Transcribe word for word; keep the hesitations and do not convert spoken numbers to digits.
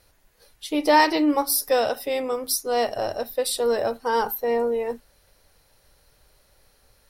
She died in Moscow a few months later, officially of heart failure.